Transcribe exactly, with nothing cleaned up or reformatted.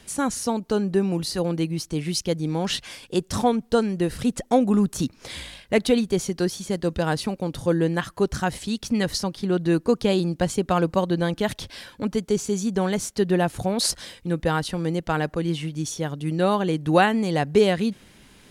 cinq cents tonnes de moules seront dégustées jusqu'à dimanche et trente tonnes de frites englouties. L'actualité, c'est aussi cette opération contre le narcotrafic. neuf cents kilos de cocaïne passés par le port de Dunkerque ont été saisis dans l'est de la France. Une opération menée par la police judiciaire du Nord, les douanes et la B R I.